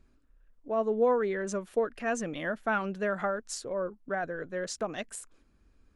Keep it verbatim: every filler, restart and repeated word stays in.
while the warriors of Fort Casimir found their hearts, or rather their stomachs.